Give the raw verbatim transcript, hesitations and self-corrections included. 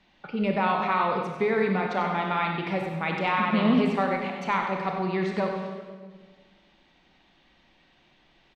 talking about how it's very much on my mind because of my dad and Mm-hmm. his heart attack a couple years ago.